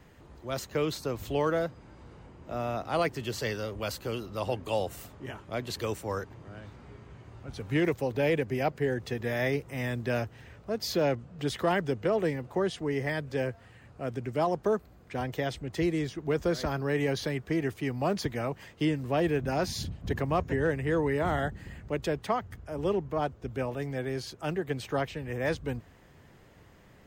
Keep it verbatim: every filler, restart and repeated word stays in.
West coast of Florida. Uh, I like to just say the West Coast, the whole Gulf. Yeah. I just go for it. Right. It's a beautiful day to be up here today. And uh, let's uh, describe the building. Of course, we had uh, uh, the developer, John Catsimatidis, with us right. on Radio Saint Pete a few months ago. He invited us to come up here, and here we are. But to talk a little about the building that is under construction, it has been